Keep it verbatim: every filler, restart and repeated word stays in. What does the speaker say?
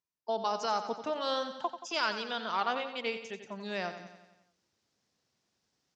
어, 맞아. 보통은 터키 아니면 아랍에미레이트를 경유해야 돼.